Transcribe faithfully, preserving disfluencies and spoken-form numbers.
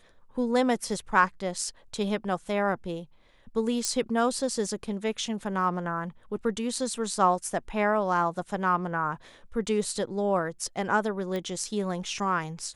who limits his practice to hypnotherapy, believes hypnosis is a conviction phenomenon which produces results that parallel the phenomena produced at Lourdes and other religious healing shrines.